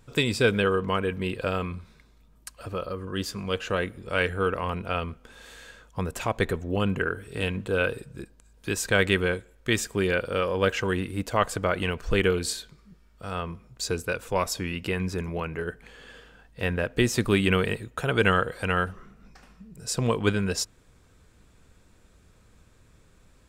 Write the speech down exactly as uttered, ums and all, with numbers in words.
Something you said in there reminded me um, of, a, of a recent lecture I, I heard on um, on the topic of wonder, and uh, th this guy gave a basically a, a lecture where he, he talks about, you know, Plato's um, says that philosophy begins in wonder, and that basically, you know, kind of in our in our somewhat within this